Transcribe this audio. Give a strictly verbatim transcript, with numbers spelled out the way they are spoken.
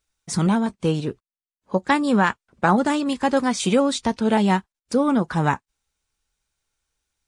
備わっている。他には、馬尾大帝が狩猟した虎や象の皮、